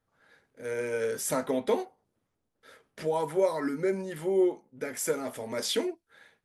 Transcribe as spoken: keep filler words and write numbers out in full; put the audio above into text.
euh, cinquante ans pour avoir le même niveau d'accès à l'information